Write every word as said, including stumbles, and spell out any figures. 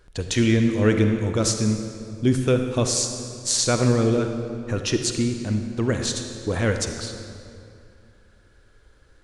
Tertullian, Origen, Augustine, Luther, Huss, Savonarola, Helchitsky, and the rest were heretics.